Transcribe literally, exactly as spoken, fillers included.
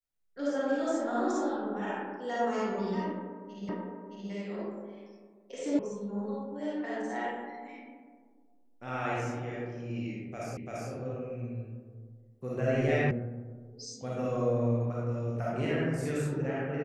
Los amigos que vamos a jugar, la mayoría, diría yo, ese si no, no pude alcanzar. Ay, sí, aquí pasó con, con Daddy Yankee, Sí. cuando, cuando también anunció su gran